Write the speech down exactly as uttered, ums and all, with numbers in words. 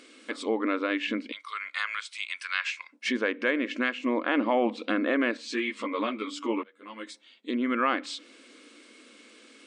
its organisations, including Amnesty International. She's a Danish national and holds an M S c from the London School of Economics in Human Rights.